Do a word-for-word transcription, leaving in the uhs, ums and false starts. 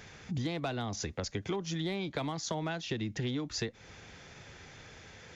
bien balancé. Parce que Claude Julien, il commence son match, il y a des trios, puis c'est